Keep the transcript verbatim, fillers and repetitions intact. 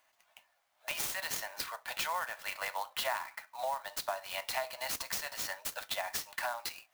These citizens were pejoratively labeled Jack, Mormons by the antagonistic citizens of Jackson County.